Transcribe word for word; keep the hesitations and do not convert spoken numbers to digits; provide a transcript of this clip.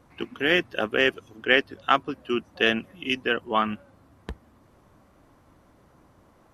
To create a wave of greater amplitude than either one.